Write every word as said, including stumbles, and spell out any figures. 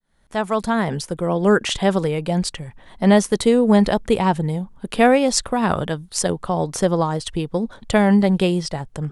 Several times the girl lurched heavily against her, and as the two went up the avenue, a curious crowd of so-called civilized people turned and gazed at them.